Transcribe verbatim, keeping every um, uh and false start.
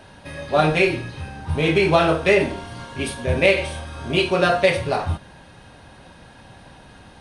One day, maybe one of them is the next Nikola Tesla.